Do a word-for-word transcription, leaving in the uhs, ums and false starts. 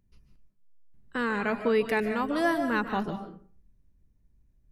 อ่าเราคุยกันนอกเรื่องมาพอสม